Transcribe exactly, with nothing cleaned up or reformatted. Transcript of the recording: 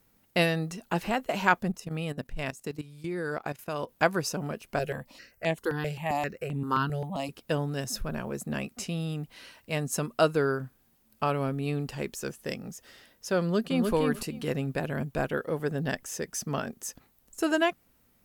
And I've had that happen to me in the past. At a year, I felt ever so much better after I had a mono-like illness when I was nineteen and some other autoimmune types of things. So I'm looking, I'm looking forward to getting better and better over the next six months. So the next